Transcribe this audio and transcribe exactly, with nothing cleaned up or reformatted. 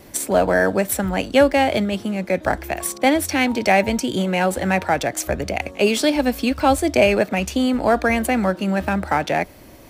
slower with some light yoga and making a good breakfast. Then it's time to dive into emails and my projects for the day. I usually have a few calls a day with my team or brands I'm working with on projects.